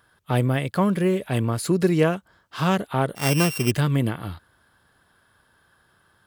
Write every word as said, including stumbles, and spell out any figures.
ᱟᱭᱢᱟ ᱮᱠᱟᱩᱱᱴ ᱨᱮ ᱟᱭᱢᱟ ᱥᱩᱫ ᱨᱮᱭᱟᱜ ᱦᱟᱨ ᱟᱨ ᱟᱭᱢᱟ ᱥᱩᱵᱤᱫᱷ ᱢᱮᱱᱟᱜᱼᱟ ᱾